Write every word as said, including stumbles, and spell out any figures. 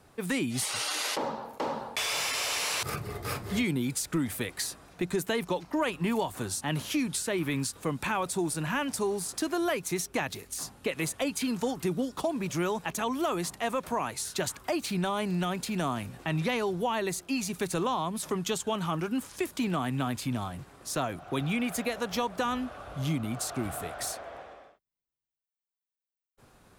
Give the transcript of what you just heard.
of these, you need Screwfix, because they've got great new offers and huge savings from power tools and hand tools to the latest gadgets. Get this eighteen volt DeWalt Combi Drill at our lowest ever price, just eighty-nine ninety-nine, and Yale wireless Easy Fit alarms from just one hundred fifty-nine ninety-nine. So, when you need to get the job done, you need Screwfix.